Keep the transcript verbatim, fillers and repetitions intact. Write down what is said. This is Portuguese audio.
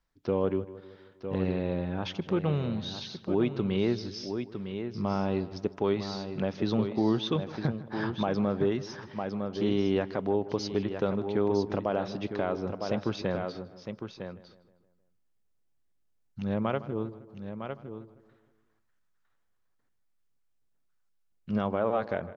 escritório, é, acho que por uns oito meses, mas depois, né, fiz um curso, mais uma vez, que acabou possibilitando que eu trabalhasse de casa, cem por cento. É maravilhoso, é maravilhoso. Não, vai lá, cara.